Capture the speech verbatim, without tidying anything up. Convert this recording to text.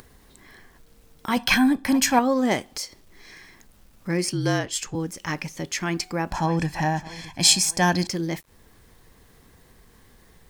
I can't control it. Rose lurched towards Agatha, trying to grab hold of her as she started to lift.